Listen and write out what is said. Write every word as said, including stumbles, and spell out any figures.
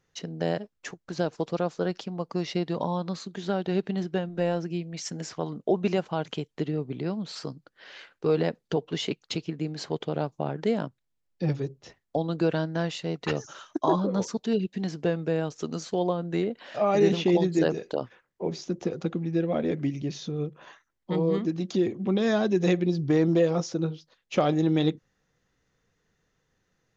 Şimdi çok güzel fotoğraflara kim bakıyor şey diyor. Aa nasıl güzel diyor. Hepiniz bembeyaz giymişsiniz falan. O bile fark ettiriyor biliyor musun? Böyle toplu şek- çekildiğimiz fotoğraf vardı ya. Evet. Onu görenler şey diyor. Aa O- nasıl diyor hepiniz bembeyazsınız falan diye. Aynen Dedim şeydi dedi. konsept o. Ofiste ta- takım lideri var ya, Bilge Su. Hı O hı. dedi ki bu ne ya dedi, hepiniz bembeyazsınız. Charlie'nin melek